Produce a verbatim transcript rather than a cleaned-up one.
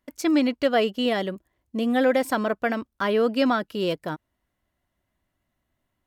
കുറച്ച് മിനിറ്റ് വൈകിയാലും നിങ്ങളുടെ സമർപ്പണം അയോഗ്യമാക്കിയേക്കാം.